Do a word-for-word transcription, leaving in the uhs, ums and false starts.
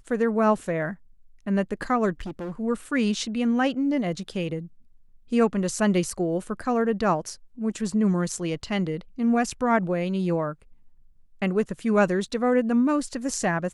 for their welfare, and that the colored people who were free should be enlightened and educated. He opened a Sunday school for colored adults, which was numerously attended, in West Broadway, New York, and with a few others devoted the most of the Sabbath